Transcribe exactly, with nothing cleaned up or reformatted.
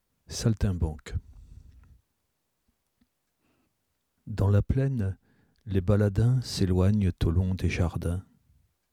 Saltimbanque. Dans la plaine, les baladins s'éloignent au long des jardins.